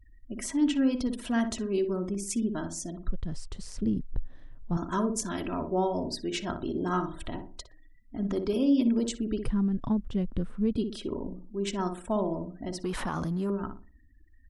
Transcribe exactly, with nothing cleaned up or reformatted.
Exaggerated flattery will deceive us and put us to sleep, while outside our walls we shall be laughed at, and the day in which we become an object of ridicule we shall fall as we fell in Europe.